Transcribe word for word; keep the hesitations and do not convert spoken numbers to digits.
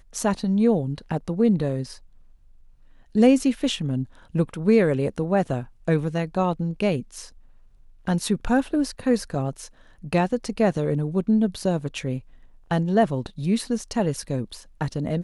sat and yawned at the windows. Lazy fishermen looked wearily at the weather over their garden gates, and superfluous coastguards gathered together in a wooden observatory and levelled useless telescopes at an empty